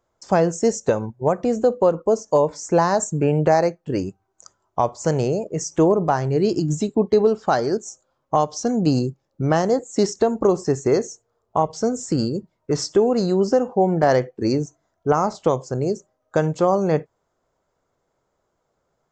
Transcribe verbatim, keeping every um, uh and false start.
File system. What is the purpose of slash bin directory? Option A, store binary executable files. Option B, manage system processes. Option C, store user home directories. Last option is control net.